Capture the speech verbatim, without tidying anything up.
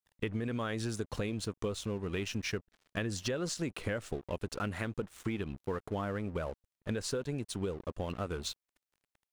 It minimizes the claims of personal relationship and is jealously careful of its unhampered freedom for acquiring wealth and asserting its will upon others.